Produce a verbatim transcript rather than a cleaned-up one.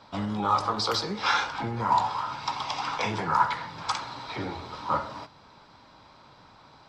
Not from Star City? No. Haven Rock. Haven, what?